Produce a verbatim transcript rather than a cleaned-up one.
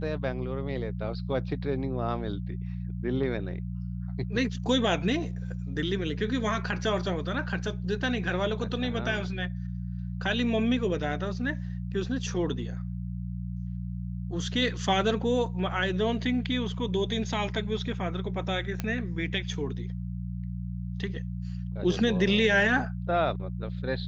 तो या बेंगलुरु में ही लेता, उसको अच्छी ट्रेनिंग वहां मिलती, दिल्ली में नहीं। नहीं कोई बात नहीं, दिल्ली में ले, क्योंकि वहां खर्चा वर्चा होता ना, खर्चा देता नहीं, घर वालों को तो नहीं बताया उसने, खाली मम्मी को बताया था उसने कि उसने छोड़ दिया। उसके फादर को आई डोंट थिंक कि उसको दो तीन साल तक भी उसके फादर को पता है कि इसने बीटेक छोड़ दी, ठीक है। उसने दिल्ली आया, मतलब फ्रेश